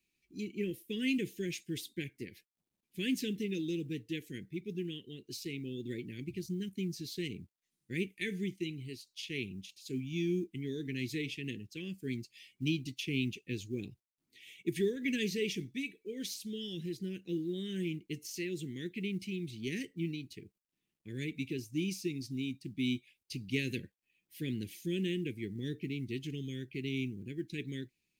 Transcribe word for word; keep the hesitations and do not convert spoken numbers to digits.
you, you know, find a fresh perspective. Find something a little bit different. People do not want the same old right now because nothing's the same, right? Everything has changed. So you and your organization and its offerings need to change as well. If your organization, big or small, has not aligned its sales and marketing teams yet, you need to, all right? Because these things need to be together from the front end of your marketing, digital marketing, whatever type of marketing